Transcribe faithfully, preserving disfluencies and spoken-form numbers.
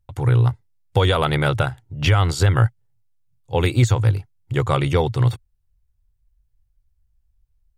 naapurilla, pojalla nimeltä John Zimmer, oli isoveli, joka oli joutunut